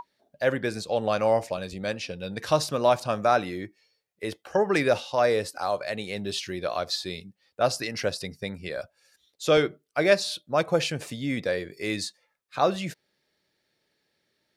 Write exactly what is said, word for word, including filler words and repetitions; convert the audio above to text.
every business online or offline, as you mentioned. And the customer lifetime value is probably the highest out of any industry that I've seen. That's the interesting thing here. So I guess my question for you, Dave, is how do you